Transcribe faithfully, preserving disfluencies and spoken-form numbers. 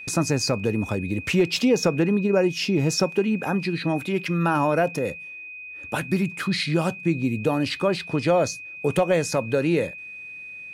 لیسانس حسابداری میخوای بگیری، پی اچ دی حسابداری میگیری برای چی؟ حسابداری همونجوری که شما گفتی یک مهارته، باید بری توش یاد بگیری. دانشگاهش کجاست؟ اتاق حسابداریه.